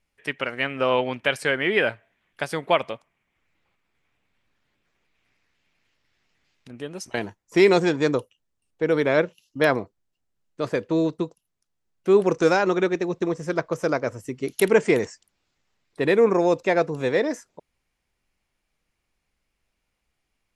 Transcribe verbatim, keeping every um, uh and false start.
Estoy perdiendo un tercio de mi vida, casi un cuarto, ¿me entiendes? Bueno, sí, no sé, te entiendo. Pero mira, a ver, veamos. No sé, tú, tú, tú por tu edad no creo que te guste mucho hacer las cosas en la casa, así que, ¿qué prefieres? ¿Tener un robot que haga tus deberes